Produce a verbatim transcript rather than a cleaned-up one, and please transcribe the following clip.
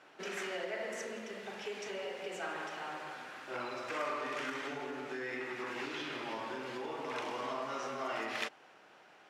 diese Rettungsmittelpakete gesammelt haben. Насправді, любов людей до іншого один до одного, вона не знає.